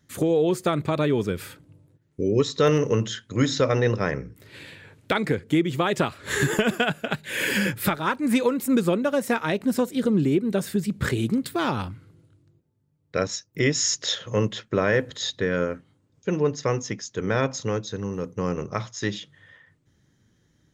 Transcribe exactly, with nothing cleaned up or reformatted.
Frohe Ostern, Pater Josef. Frohe Ostern und Grüße an den Rhein. Danke, gebe ich weiter. Verraten Sie uns ein besonderes Ereignis aus Ihrem Leben, das für Sie prägend war. Das ist und bleibt der fünfundzwanzigster März neunzehnhundertneunundachtzig.